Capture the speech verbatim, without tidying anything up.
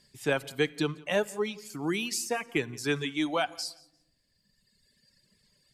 theft victim every three seconds in the U S